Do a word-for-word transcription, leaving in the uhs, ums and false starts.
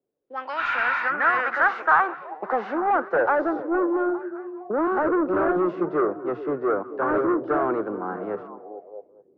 Não, just sign. Because you want this. I don't want this. What? I don't want this. Yes, you do. Yes, you do. Don't even, don't even lie. Yes.